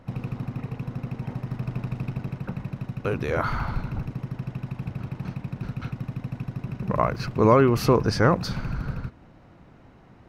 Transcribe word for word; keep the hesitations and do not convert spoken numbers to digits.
Oh dear. Right, well I will sort this out.